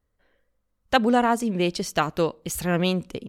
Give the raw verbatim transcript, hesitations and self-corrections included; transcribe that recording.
Tabula Rasa invece è stato estremamente